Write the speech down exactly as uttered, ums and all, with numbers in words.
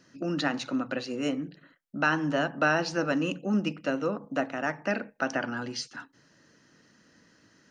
uns anys com a president, Banda va esdevenir un dictador de caràcter paternalista.